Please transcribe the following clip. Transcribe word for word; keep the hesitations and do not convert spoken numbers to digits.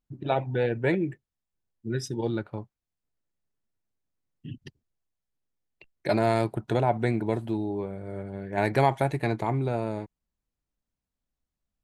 بتلعب بنج؟ لسه بقول لك اهو. انا كنت بلعب بنج برضو، آه، يعني الجامعه بتاعتي كانت عامله